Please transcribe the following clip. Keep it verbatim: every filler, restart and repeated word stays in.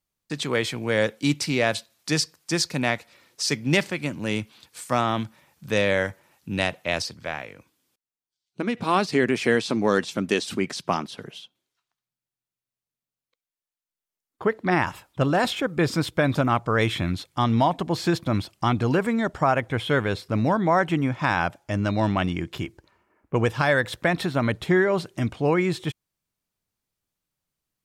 situation where E T Fs dis- disconnect significantly from their net asset value. Let me pause here to share some words from this week's sponsors. Quick math. The less your business spends on operations, on multiple systems, on delivering your product or service, the more margin you have and the more money you keep. But with higher expenses on materials, employees,